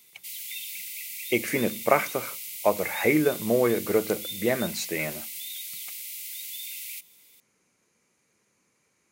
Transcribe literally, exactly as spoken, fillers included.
Ik fyn it prachtich at der hele moaie grutte beammen steane.